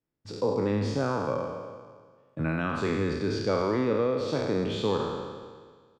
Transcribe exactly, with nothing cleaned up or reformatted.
opening salvo and announcing his discovery of a second sorter.